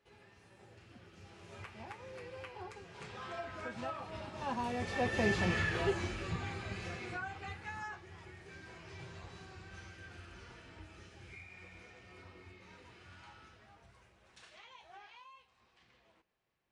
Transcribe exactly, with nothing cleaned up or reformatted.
There's no high expectation.